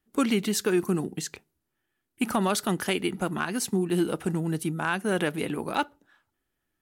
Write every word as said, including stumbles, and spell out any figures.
politisk og økonomisk. Vi kommer også konkret ind på markedsmuligheder på nogle af de markeder, der er ved at lukke op,